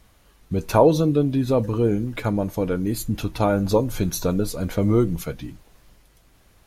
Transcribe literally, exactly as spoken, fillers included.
Mit tausenden dieser Brillen kann man vor der nächsten totalen Sonnenfinsternis ein Vermögen verdienen.